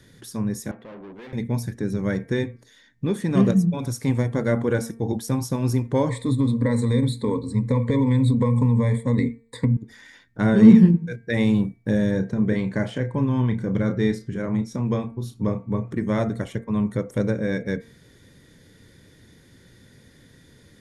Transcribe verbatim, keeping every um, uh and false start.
corrupção nesse atual governo, e com certeza vai ter. No final das Uhum. contas, quem vai pagar por essa corrupção são os impostos dos brasileiros todos. Então, pelo menos o banco não vai falir. Aí Uhum. você tem eh, também Caixa Econômica, Bradesco, geralmente são bancos, banco, banco privado, Caixa Econômica feda- eh, eh,